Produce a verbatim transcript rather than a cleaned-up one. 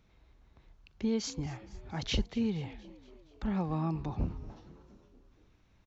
песня а четыре про ламбу